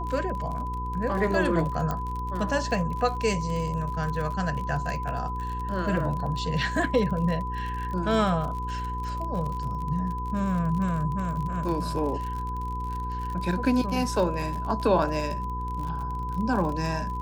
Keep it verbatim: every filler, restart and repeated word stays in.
ブルボンあれもブルボンかな、うんまあ、確かにパッケージの感じはかなりダサいから、うん、ブルボンかもしれないよね、うん、うん、そうだねうんうんうんうんそうそう逆にねそうねあとはね、まあ、なんだろうね